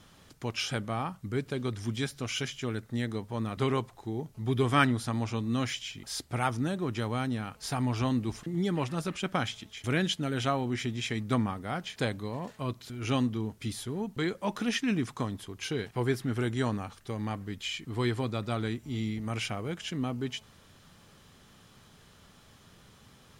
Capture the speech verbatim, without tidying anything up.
potrzeba, by tego dwudziestosześcioletniego ponad dorobku, budowaniu samorządności, sprawnego działania samorządów nie można zaprzepaścić. Wręcz należałoby się dzisiaj domagać tego od rządu PiSu, by określili w końcu, czy powiedzmy w regionach to ma być wojewoda dalej i marszałek, czy ma być